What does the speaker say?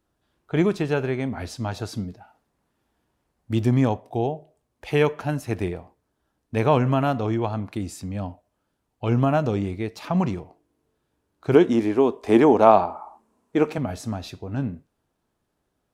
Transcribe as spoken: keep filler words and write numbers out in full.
그리고 제자들에게 말씀하셨습니다. 믿음이 없고 패역한 세대여, 내가 얼마나 너희와 함께 있으며 얼마나 너희에게 참으리요. 그를 이리로 데려오라. 이렇게 말씀하시고는